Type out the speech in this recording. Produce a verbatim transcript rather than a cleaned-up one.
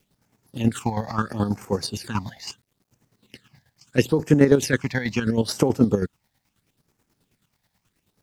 and for our armed forces families. I spoke to NATO Secretary General Stoltenberg